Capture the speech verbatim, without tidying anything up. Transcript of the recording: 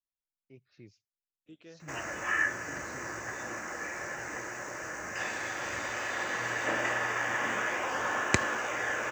एक चीज, ठीक है।